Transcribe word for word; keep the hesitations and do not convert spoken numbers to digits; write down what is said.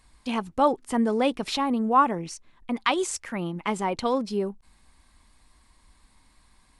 To have boats on the Lake of Shining Waters, and ice cream, as I told you.